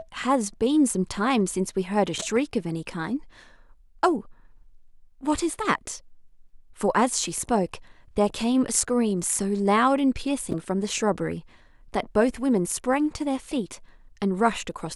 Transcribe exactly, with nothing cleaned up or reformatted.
has been some time since we heard a shriek of any kind. Oh, what is that?" For as she spoke, there came a scream so loud and piercing from the shrubbery that both women sprang to their feet and rushed across